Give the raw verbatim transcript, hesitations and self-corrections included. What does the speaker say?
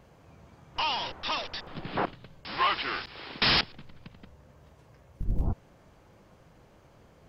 All halt! Roger.